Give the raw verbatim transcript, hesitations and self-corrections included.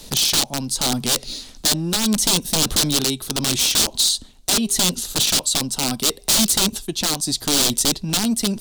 for shot on target. They're nineteenth in the Premier League for the most shots, eighteenth for shots on target, eighteenth for chances created, nineteenth